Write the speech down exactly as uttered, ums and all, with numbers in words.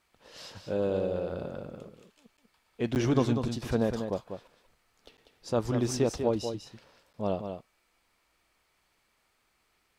euh, et de jouer dans une petite fenêtre, quoi. Ça, vous le laissez à trois ici. Voilà.